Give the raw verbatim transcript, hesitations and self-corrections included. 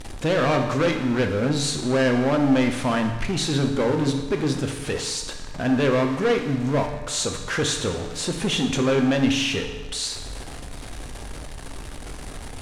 There are great rivers where one may find pieces of gold as big as the fist, and there are great rocks of crystal sufficient to load many ships.